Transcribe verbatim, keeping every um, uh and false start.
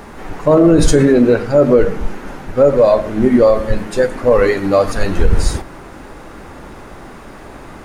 Coleman studied under Herbert Verbock in New York and Jeff Corey in Los Angeles.